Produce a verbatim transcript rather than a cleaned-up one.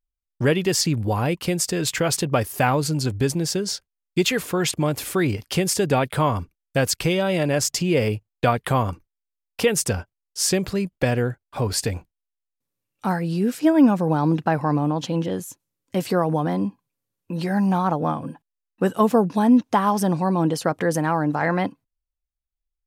Ready to see why Kinsta is trusted by thousands of businesses? Get your first month free at kinsta dot com. That's K I N S T A dot com. Kinsta. Simply better hosting. Are you feeling overwhelmed by hormonal changes? If you're a woman, you're not alone. With over one thousand hormone disruptors in our environment,